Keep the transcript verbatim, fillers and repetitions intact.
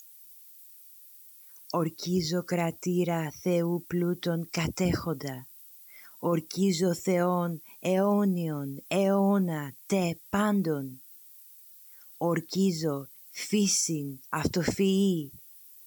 Ορκίζω κρατήρα Θεού πλούτων κατέχοντα, ορκίζω Θεών αιώνιον αιώνα τε πάντων, ορκίζω φύσιν αυτοφυή,